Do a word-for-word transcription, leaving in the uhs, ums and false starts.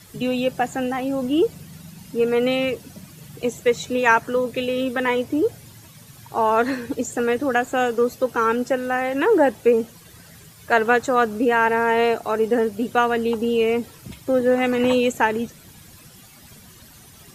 Video ये पसंद आई होगी। ये मैंने स्पेशली आप लोगों के लिए ही बनाई थी और इस समय थोड़ा सा दोस्तों काम चल रहा है ना घर पे, करवा चौथ भी आ रहा है और इधर दीपावली भी है, तो जो है मैंने ये सारी